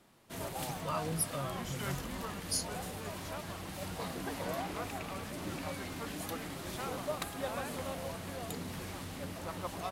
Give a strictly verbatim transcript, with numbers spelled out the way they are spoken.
Flowers, uh,